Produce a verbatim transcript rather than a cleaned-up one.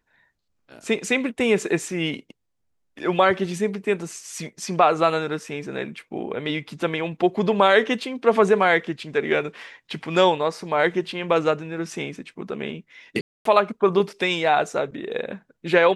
Se- sempre tem esse, esse- o marketing sempre tenta se, se embasar na neurociência, né? Ele, tipo, é meio que também um pouco do marketing pra fazer marketing, tá ligado? Tipo, não, nosso marketing é baseado em neurociência. Tipo, também. Falar que o produto tem I A, sabe? É, já é